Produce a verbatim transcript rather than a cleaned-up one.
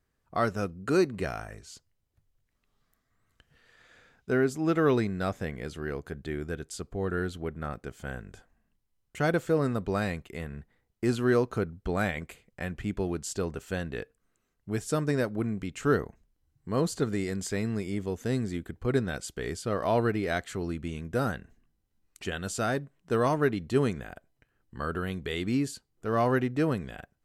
are the good guys. There is literally nothing Israel could do that its supporters would not defend. Try to fill in the blank in Israel could blank and people would still defend it with something that wouldn't be true. Most of the insanely evil things you could put in that space are already actually being done. Genocide? They're already doing that. Murdering babies? They're already doing that.